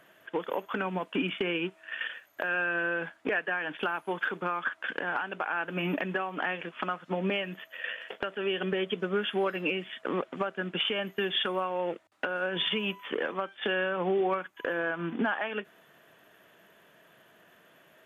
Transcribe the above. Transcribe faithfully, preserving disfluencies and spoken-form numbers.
wordt opgenomen op de I C. Uh, ja, daar in slaap wordt gebracht uh, aan de beademing. En dan eigenlijk vanaf het moment dat er weer een beetje bewustwording is, wat een patiënt dus zoal uh, ziet, wat ze hoort. Um, nou, eigenlijk